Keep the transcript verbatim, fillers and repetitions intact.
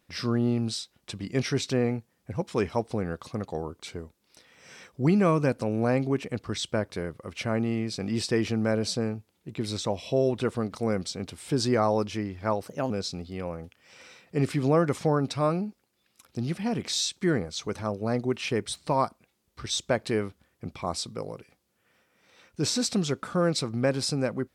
dreams to be interesting and hopefully helpful in your clinical work too. We know that the language and perspective of Chinese and East Asian medicine, it gives us a whole different glimpse into physiology, health, illness, and healing. And if you've learned a foreign tongue, then you've had experience with how language shapes thought, perspective, and possibility. The systems or currents of medicine that we